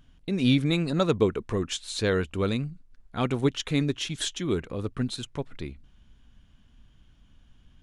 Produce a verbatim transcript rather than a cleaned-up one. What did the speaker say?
In the evening another boat approached Sarah's dwelling, out of which came the chief steward of the prince's property.